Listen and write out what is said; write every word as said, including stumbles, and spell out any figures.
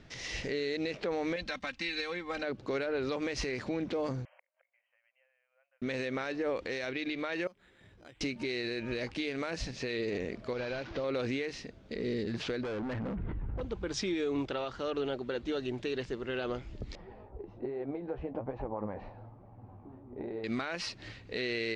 Eh, en estos momentos, a partir de hoy, van a cobrar dos meses juntos, el mes de mayo, eh, abril y mayo, así que de aquí en más se cobrará todos los diez eh, el sueldo del mes, ¿no? ¿Cuánto percibe un trabajador de una cooperativa que integra este programa? Eh, mil doscientos pesos por mes, eh, más... Eh,